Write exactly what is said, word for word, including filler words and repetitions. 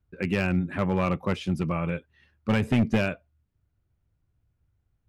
again, have a lot of questions about it. But I think that